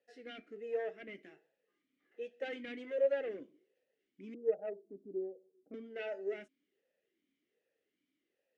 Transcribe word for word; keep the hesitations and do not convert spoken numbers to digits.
私が首をはねた。一体何者だろう。耳に入ってくるこんな噂。